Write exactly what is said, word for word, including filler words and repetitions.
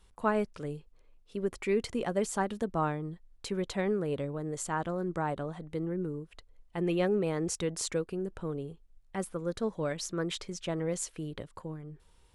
Quietly, he withdrew to the other side of the barn, to return later when the saddle and bridle had been removed, and the young man stood stroking the pony, as the little horse munched his generous feed of corn.